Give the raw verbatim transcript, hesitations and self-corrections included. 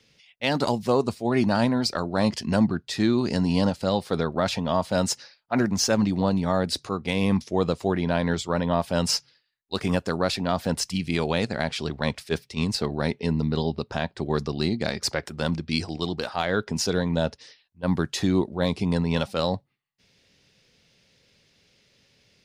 And although the 49ers are ranked number two in the N F L for their rushing offense, one hundred seventy-one yards per game for the 49ers running offense, looking at their rushing offense D V O A, they're actually ranked fifteenth, so right in the middle of the pack toward the league. I expected them to be a little bit higher considering that number two ranking in the N F L.